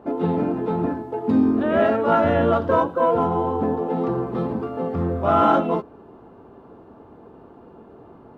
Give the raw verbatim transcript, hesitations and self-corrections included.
Eva è l'altro colore, quando